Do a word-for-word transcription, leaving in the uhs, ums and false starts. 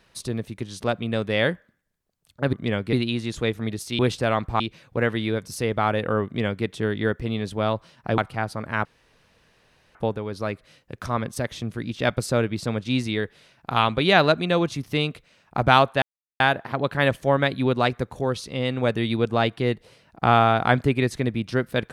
And if you could just let me know there, I would, you know, get the easiest way for me to see Wish That on Poppy, whatever you have to say about it, or, you know, get your, your opinion as well. I podcast on Apple. There was like a comment section for each episode. It'd be so much easier. Um, but yeah, let me know what you think about that, how, what kind of format you would like the course in, whether you would like it. Uh, I'm thinking it's going to be drip fed